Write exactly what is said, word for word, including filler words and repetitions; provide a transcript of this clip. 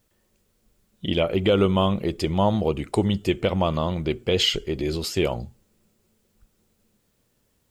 Il a également été membre du Comité permanent des pêches et des océans.